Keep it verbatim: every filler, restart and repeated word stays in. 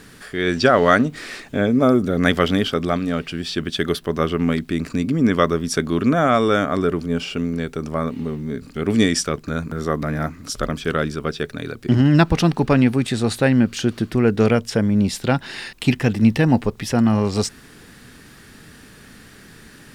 działań. No, najważniejsza dla mnie oczywiście bycie gospodarzem mojej pięknej gminy Wadowice Górne, ale, ale również te dwa równie istotne zadania staram się realizować jak najlepiej. Na początku, panie wójcie, zostańmy przy tytule doradca ministra. Kilka dni temu podpisano zostało